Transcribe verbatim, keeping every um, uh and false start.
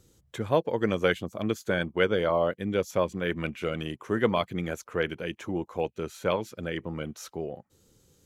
To help organizations understand where they are in their sales enablement journey, Kruger Marketing has created a tool called the Sales Enablement Score.